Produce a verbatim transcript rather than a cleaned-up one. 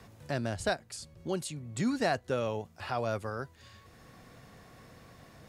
M S X. Once you do that though, however,